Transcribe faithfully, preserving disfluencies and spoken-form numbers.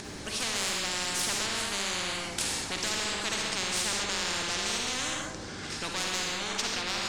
urge las llamadas de, de todas las mujeres que llaman a la línea, lo cual es mucho trabajo.